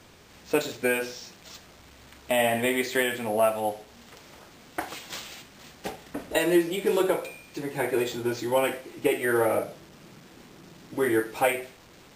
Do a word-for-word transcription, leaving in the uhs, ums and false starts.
such as this, and maybe a straight edge and a level. And there's, you can look up different calculations of this. You want to get your uh, where your pipe